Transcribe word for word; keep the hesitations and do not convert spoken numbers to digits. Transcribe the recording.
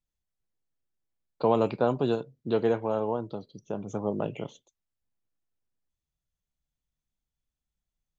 Como lo quitaron, pues yo, yo quería jugar algo, entonces pues ya empecé a jugar Minecraft.